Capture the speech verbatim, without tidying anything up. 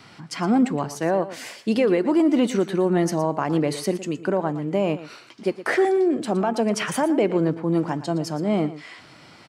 장은 좋았어요. 이게 외국인들이 주로 들어오면서 많이 매수세를 좀 이끌어갔는데 이제 큰 전반적인 자산 배분을 보는 관점에서는